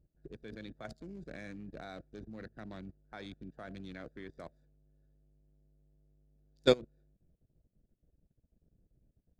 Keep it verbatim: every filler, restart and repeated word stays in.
if there's any questions, and uh, there's more to come on how you can try Minion out for yourself. So